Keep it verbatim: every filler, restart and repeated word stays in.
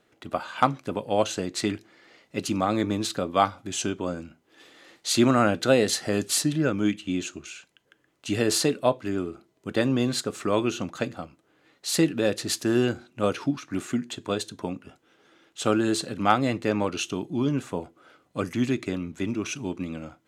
Det var ham, der var årsag til, at de mange mennesker var ved søbredden. Simon og Andreas havde tidligere mødt Jesus. De havde selv oplevet, hvordan mennesker flokkedes omkring ham. Selv været til stede, når et hus blev fyldt til bristepunktet, således at mange endda måtte stå udenfor og lytte gennem vinduesåbningerne,